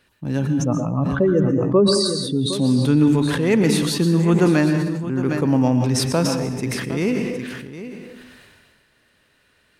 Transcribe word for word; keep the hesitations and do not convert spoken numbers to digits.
On va dire comme ça. Après, il y a des postes qui sont de nouveau créés, mais sur ces nouveaux domaines. Le commandant de l'espace a été créé.